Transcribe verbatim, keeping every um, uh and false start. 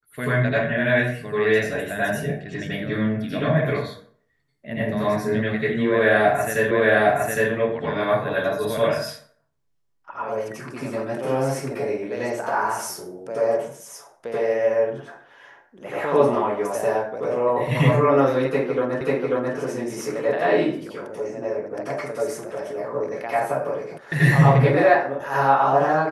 Fue la primera vez que corrí esa distancia, que es veintiún kilómetros. Entonces mi objetivo era hacerlo, era hacerlo por debajo de las dos horas. A veintiún kilómetros es increíble, está súper, súper lejos, ¿no? Yo, o sea, corro, corro unos veinte kilómetros en bicicleta y yo pues me doy cuenta que estoy súper lejos de casa, por ejemplo. Aunque mira, ahora